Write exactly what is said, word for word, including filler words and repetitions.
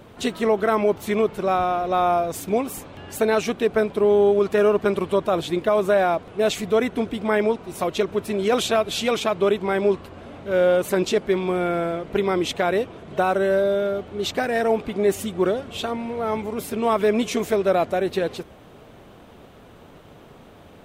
Ce kilogram obținut la, la smuls să ne ajute pentru ulterior, pentru total. Și din cauza aia mi-aș fi dorit un pic mai mult, sau cel puțin el și-a, și el și-a dorit mai mult uh, să începem uh, prima mișcare, dar uh, mișcarea era un pic nesigură și am, am vrut să nu avem niciun fel de ratare, ceea ce